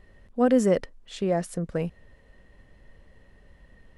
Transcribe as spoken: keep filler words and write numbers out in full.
"What is it?" she asked simply.